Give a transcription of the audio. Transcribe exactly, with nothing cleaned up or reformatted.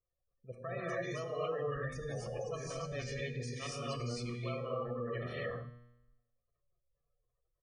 The phrase well-ordered principle sometimes makes it synonymous with well-ordered affair.